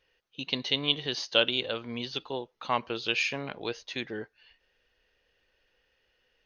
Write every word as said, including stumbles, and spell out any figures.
He continued his study of musical composition with tutor.